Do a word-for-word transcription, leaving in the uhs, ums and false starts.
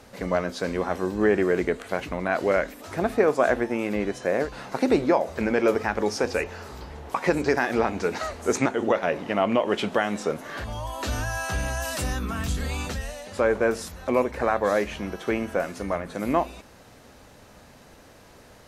In Wellington, you'll have a really, really good professional network. Kind of feels like everything you need is here. I could be a yacht in the middle of the capital city. I couldn't do that in London. There's no way. You know, I'm not Richard Branson. So there's a lot of collaboration between firms in Wellington, and not